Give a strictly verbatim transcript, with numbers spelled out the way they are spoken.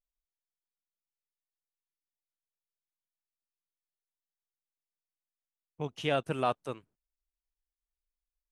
Çok iyi hatırlattın.